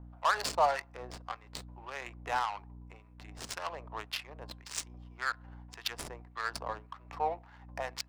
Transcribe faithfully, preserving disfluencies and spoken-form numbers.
R S I is on its way down in the selling region, as we see here, suggesting bears are in control, and